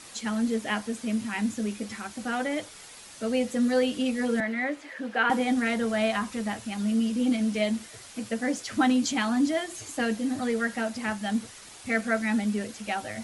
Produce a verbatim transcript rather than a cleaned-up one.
challenges at the same time so we could talk about it. But we had some really eager learners who got in right away after that family meeting and did like the first twenty challenges. So it didn't really work out to have them pair program and do it together.